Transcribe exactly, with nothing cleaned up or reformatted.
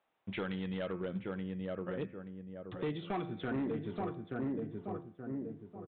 Journey in the outer rim, journey in the outer rim, journey in the outer rim. They just want us to turn, they just want us to turn, they just want us to turn, they just want us to turn.